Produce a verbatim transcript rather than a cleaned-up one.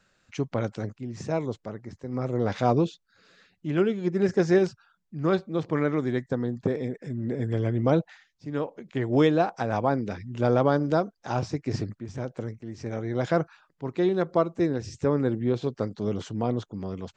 para tranquilizarlos, para que estén más relajados. Y lo único que tienes que hacer es no es, no es ponerlo directamente en, en, en el animal, sino que huela a lavanda. La lavanda hace que se empiece a tranquilizar, a relajar, porque hay una parte en el sistema nervioso, tanto de los humanos como de los